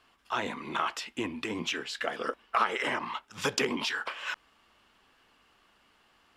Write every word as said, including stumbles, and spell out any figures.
I am not in danger, Skylar. I am the danger.